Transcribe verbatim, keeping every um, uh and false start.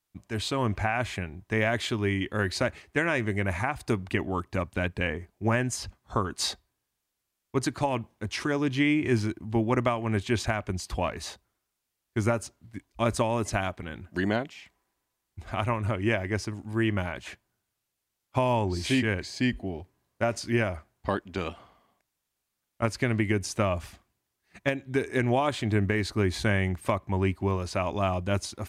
they're so impassioned. They actually are excited. They're not even going to have to get worked up that day. Wentz hurts. What's it called? A trilogy? Is it, but what about when it just happens twice? Because that's that's all that's happening. Rematch? I don't know. Yeah, I guess a rematch. Holy Se- shit. Sequel. That's, yeah. Part duh. That's going to be good stuff. And the, in Washington basically saying fuck Malik Willis out loud. That's a